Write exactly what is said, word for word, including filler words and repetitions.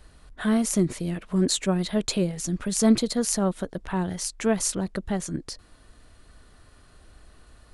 Hyacinthia at once dried her tears and presented herself at the palace dressed like a peasant.